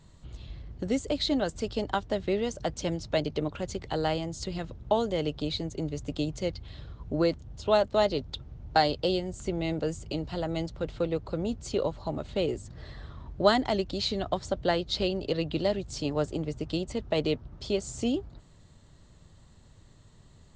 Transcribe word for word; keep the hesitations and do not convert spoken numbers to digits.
This action was taken after various attempts by the Democratic Alliance to have all the allegations investigated, were thwarted by A N C members in Parliament's Portfolio Committee of Home Affairs. One allegation of supply chain irregularity was investigated by the P S C,